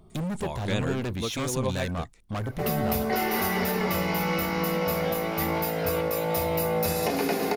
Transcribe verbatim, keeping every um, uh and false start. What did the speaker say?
ഇന്നത്തെ തലമുറയുടെ വിശ്വാസമില്ലായ്മ മടുപ്പിക്കുന്നതാണ്.